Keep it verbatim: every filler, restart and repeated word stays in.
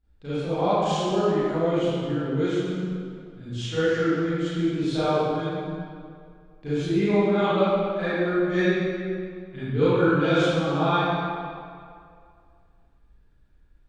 Doth the hawk soar because of your wisdom, and stretch her wings to the south wind? Does the eagle mount up at your bidding, and build her nest on high?